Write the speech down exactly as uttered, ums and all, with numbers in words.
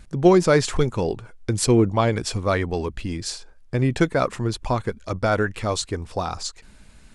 The boy's eyes twinkled, and so would mine at so valuable a piece, and he took out from his pocket a battered cowskin flask.